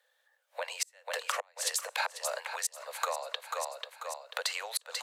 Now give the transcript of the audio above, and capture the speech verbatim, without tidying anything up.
when he said that Christ is the power and wisdom of God, but he also